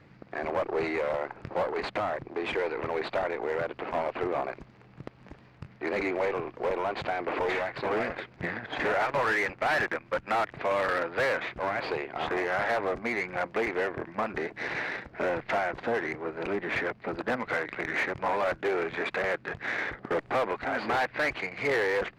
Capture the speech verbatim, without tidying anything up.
and what we uh, what we start, and be sure that when we start it, we're ready to follow through on it. Do you think you can wait till, wait till lunchtime before you accident? Oh, yes, yes, sure. I've already invited him, but not for uh, this. Oh, I see. Uh-huh. See, I have a meeting, I believe, every Monday at five thirty with the leadership, with the Democratic leadership. All I do is just add the Republicans. My thinking here is